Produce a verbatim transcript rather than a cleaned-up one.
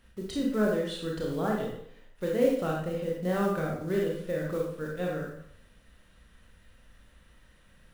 The two brothers were delighted, for they thought they had now got rid of Ferko forever.